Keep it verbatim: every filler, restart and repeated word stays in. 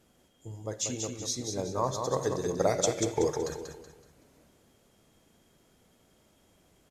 Un bacino più simile al nostro e delle braccia più corte.